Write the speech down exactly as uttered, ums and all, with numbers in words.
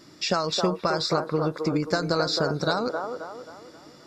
Ja al seu pas la productivitat de la central